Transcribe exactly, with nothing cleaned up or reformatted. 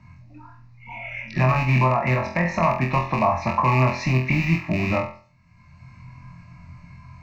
La mandibola era spessa ma piuttosto bassa, con una sinfisi fusa.